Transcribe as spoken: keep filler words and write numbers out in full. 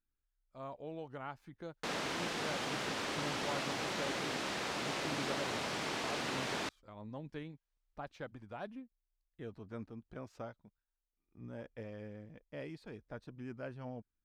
uh, holográfica que não pode acontecer. Ela não tem tateabilidade? Eu estou tentando pensar. Com, né, é, é isso aí. Tateabilidade é uma